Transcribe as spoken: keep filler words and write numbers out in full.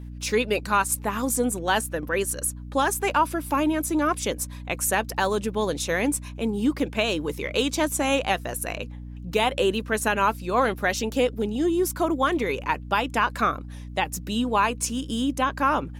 Treatment costs thousands less than braces. Plus, they offer financing options, accept eligible insurance, and you can pay with your H S A F S A. Get eighty percent off your impression kit when you use code WONDERY at byte dot com. That's B Y T E dot com.